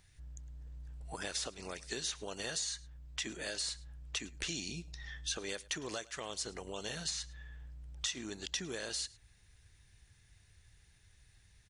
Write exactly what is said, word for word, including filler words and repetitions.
we'll have something like this, one s, two s, two p. So we have two electrons in the one s, two in the two s,